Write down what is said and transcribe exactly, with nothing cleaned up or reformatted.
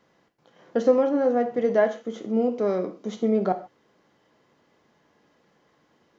А что можно назвать передачу почему-то пусть не мигает.